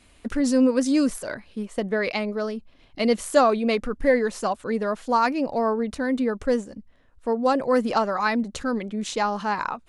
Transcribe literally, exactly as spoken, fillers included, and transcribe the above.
I presume it was you, sir, he said very angrily, and if so, you may prepare yourself for either a flogging or a return to your prison. For one or the other I am determined you shall have.